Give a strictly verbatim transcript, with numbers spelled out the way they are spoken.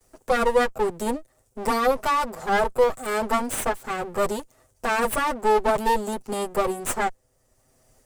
पर्वको दिन गाउँका घरको आँगन सफा गरी ताजा गोबरले लिप्ने गरिन्छ।